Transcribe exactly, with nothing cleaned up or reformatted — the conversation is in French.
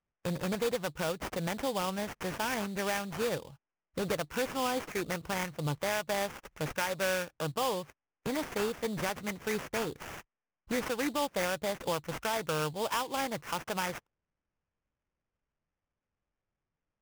an innovative approach to mental wellness designed around you. You'll get a personalized treatment plan from a therapist, prescriber, or both in a safe and judgment-free space. Your cerebral therapist or prescriber will outline a customized